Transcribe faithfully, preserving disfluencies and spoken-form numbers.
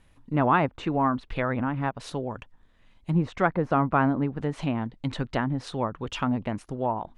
No, I have two arms, Perry, and I have a sword." And he struck his arm violently with his hand, and took down his sword, which hung against the wall.